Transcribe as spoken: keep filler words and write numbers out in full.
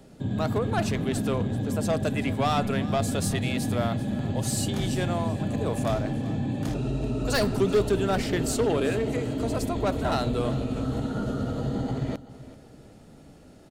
Ma come mai c'è questo, questa sorta di riquadro in basso a sinistra? Ossigeno? Ma che devo fare? Cos'è, un condotto di un ascensore? Che cosa sto guardando?